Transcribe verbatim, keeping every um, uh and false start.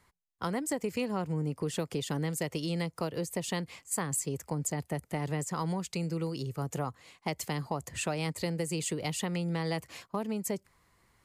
A Nemzeti Filharmonikusok és a Nemzeti Énekkar összesen száz hét koncertet tervez a most induló évadra. hetvenhat saját rendezésű esemény mellett harmincegy